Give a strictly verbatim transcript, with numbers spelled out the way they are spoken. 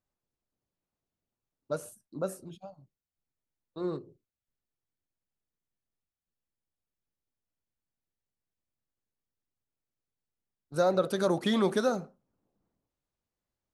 بس بس مش عارف. امم. زي اندرتيكر وكين وكده.